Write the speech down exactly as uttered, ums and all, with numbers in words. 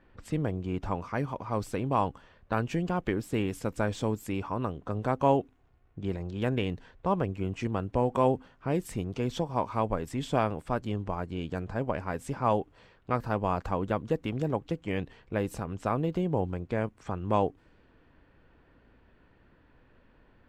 千名兒童喺學校死亡，但專家表示實際數字可能更加高。二零二一年，多名原住民報告喺前寄宿學校遺址上發現懷疑人體遺骸之後，渥太華投入一點一六億元嚟尋找呢啲無名嘅墳墓。